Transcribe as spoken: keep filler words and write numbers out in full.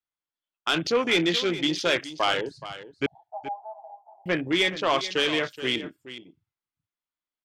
Until the initial visa expires, the visa holder may leave and re-enter Australia freely.